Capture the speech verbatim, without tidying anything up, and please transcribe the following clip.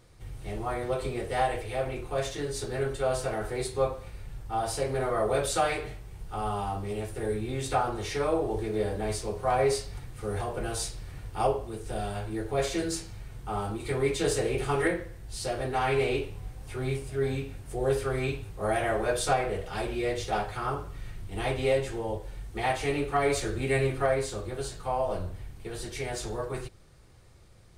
And while you're looking at that, if you have any questions, submit them to us on our Facebook uh, segment of our website. Um, and if they're used on the show, we'll give you a nice little prize for helping us out with uh, your questions. Um, you can reach us at eight hundred, seven nine eight, three three four three or at our website at I D edge dot com. And I D Edge will match any price or beat any price, so give us a call and give us a chance to work with you.